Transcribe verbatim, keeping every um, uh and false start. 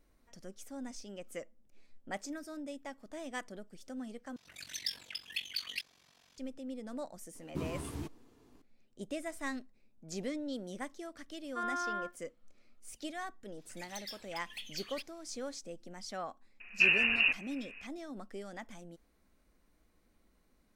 届きそうな新月。待ち望んでいた答えが届く人もいるかも。始めてみるのもおすすめです。いて座さん、自分に磨きをかけるような新月。スキルアップにつながることや自己投資をしていきましょう。自分のために種をまくようなタイミング。